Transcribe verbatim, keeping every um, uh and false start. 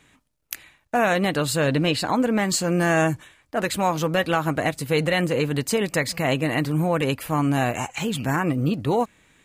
Uh, net als uh, de meeste andere mensen, uh, dat ik 's morgens op bed lag en bij R T V Drenthe even de teletext kijken. En toen hoorde ik van, uh, hij is banen niet door.